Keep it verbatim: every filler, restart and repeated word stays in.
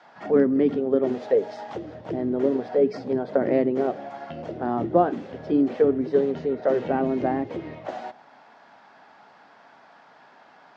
we're making little mistakes, and the little mistakes, you know, start adding up. Uh, but the team showed resiliency and started battling back.